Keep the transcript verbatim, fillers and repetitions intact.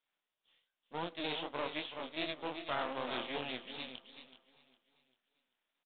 Molti dei sopravvissuti riportarono lesioni visive.